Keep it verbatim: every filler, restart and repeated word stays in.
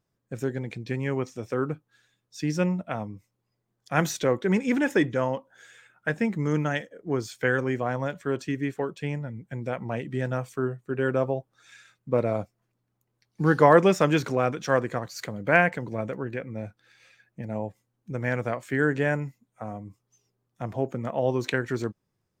if they're going to continue with the third season. Um, I'm stoked. I mean, even if they don't, I think Moon Knight was fairly violent for a T V fourteen, and, and that might be enough for, for Daredevil. But uh, regardless, I'm just glad that Charlie Cox is coming back. I'm glad that we're getting the, you know, the Man Without Fear again. Um, I'm hoping that all those characters are